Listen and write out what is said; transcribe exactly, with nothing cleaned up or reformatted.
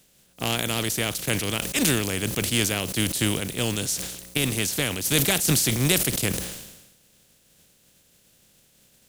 Uh, and obviously Alex Pietrangelo not injury-related, but he is out due to an illness in his family. So they've got some significant